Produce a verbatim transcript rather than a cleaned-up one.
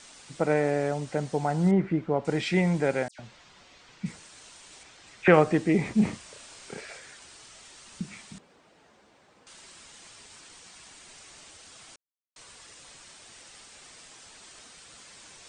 Sempre un tempo magnifico, a prescindere. Stereotipi.